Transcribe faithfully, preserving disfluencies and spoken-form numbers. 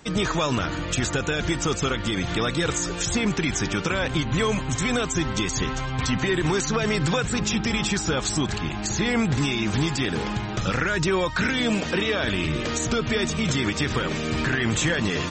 В средних волнах. Частота пятьсот сорок девять килогерц в семь тридцать утра и днем в двенадцать десять. Теперь мы с вами двадцать четыре часа в сутки, семь дней в неделю. Радио Крым Реалии. сто пять и девять эф эм. Крымчане